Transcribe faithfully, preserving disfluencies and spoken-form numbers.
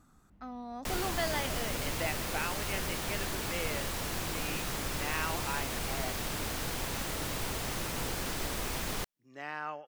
อ๋อคุณลุงเป็นไรเอ่ยAnd that found at the head of the bed means now I had now